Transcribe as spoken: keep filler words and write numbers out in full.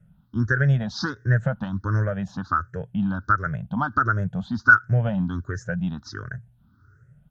intervenire se nel frattempo non l'avesse fatto il Parlamento, ma il Parlamento si sta muovendo in questa direzione.